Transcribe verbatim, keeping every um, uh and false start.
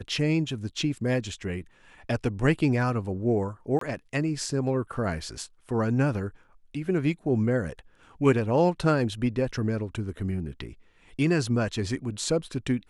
a change of the chief magistrate at the breaking out of a war or at any similar crisis for another, even of equal merit, would at all times be detrimental to the community, inasmuch as it would substitute